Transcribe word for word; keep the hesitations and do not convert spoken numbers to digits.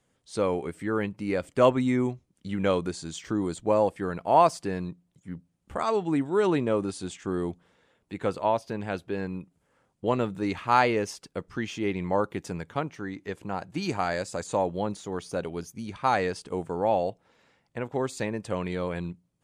So if you're in D F W, you know this is true as well. If you're in Austin, you probably really know this is true because Austin has been one of the highest appreciating markets in the country, if not the highest. I saw one source that it was the highest overall. And, of course, San Antonio and